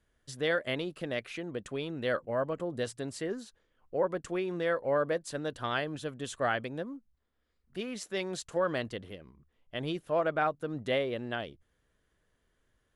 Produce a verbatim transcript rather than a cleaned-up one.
Is there any connection between their orbital distances, or between their orbits and the times of describing them? These things tormented him, and he thought about them day and night.